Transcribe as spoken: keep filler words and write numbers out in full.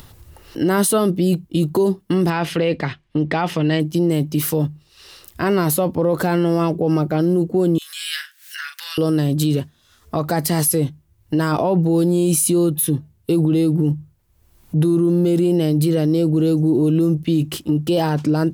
N'asọmpi iko mba Afrịka nke afọ nineteen ninety-four, a na-asọpụrụ Kanu Nwankwo maka nnukwu onyinye ya na bọọlụ Naịjirịa, ọkachasị na ọ bụ onye isi otu egwuregwu duru mmeri Naịjirịa n'egwuregwu Olympic nke Atlanta